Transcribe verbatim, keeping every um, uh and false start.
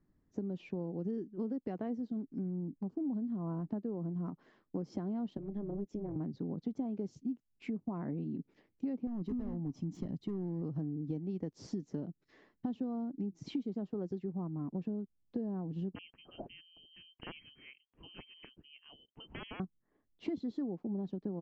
这么说，我的我的表达是说，嗯，我父母很好啊，他对我很好，我想要什么他们会尽量满足我，就这样一个一句话而已。第二天我就被我母亲气就很严厉的斥责，他说：“你去学校说了这句话吗？”我说：“对啊，我就是。”确实是我父母那时候对我